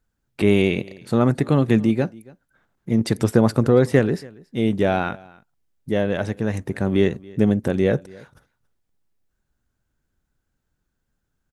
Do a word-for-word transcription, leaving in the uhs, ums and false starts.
que solamente con lo que él diga en ciertos temas controversiales, eh, ya, ya hace que la gente cambie de mentalidad.